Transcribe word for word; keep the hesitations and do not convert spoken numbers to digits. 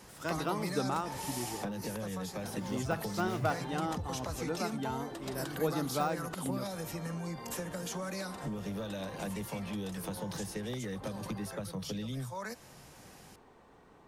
Fragrance de marde qui déjure. À l'intérieur, il n'y avait pas assez de jours. Des accents variants entre le variant et la troisième vague. Le rival a, a défendu de façon très serrée. Il n'y avait pas beaucoup d'espace entre les lignes.